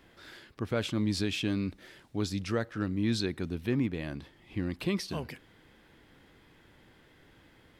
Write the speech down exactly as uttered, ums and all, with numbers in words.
professional musician, was the director of music of the Vimy Band here in Kingston. Okay.